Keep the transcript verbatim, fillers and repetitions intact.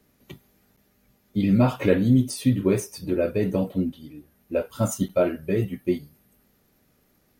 Il marque la limite sud-ouest de la baie d'Antongil, la principale baie du pays.